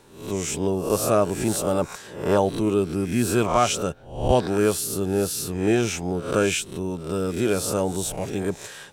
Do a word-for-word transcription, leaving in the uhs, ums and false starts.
Hoje, no passado fim de semana, é a altura de dizer basta. Pode ler-se nesse mesmo texto da direção do Sporting